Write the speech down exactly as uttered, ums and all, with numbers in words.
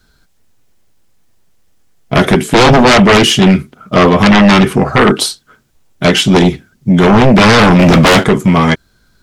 I could feel the vibration of one hundred ninety-four hertz actually going down the back of my